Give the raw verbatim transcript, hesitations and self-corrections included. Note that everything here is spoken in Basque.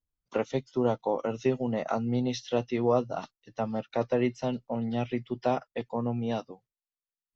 Prefekturako erdigune administratiboa da eta merkataritzan oinarrituta ekonomia du.